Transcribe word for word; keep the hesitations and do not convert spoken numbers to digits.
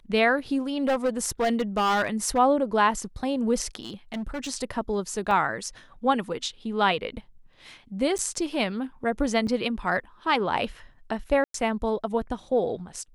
There, he leaned over the splendid bar and swallowed a glass of plain whiskey and purchased a couple of cigars, one of which he lighted. This, to him, represented in part high life, a fair sample of what the whole must